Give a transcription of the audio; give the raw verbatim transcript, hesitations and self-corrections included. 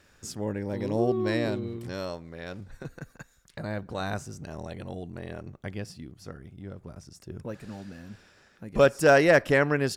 this morning like an Ooh. old man. Oh, man. And I have glasses now like an old man. I guess you, sorry, you have glasses too. Like an old man. I guess. But uh, yeah, Cameron is